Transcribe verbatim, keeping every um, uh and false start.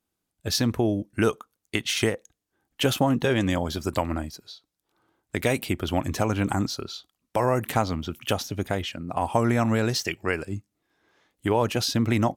A simple, look, it's shit, just won't do in the eyes of the dominators. The gatekeepers want intelligent answers, borrowed chasms of justification that are wholly unrealistic, really. You are just simply not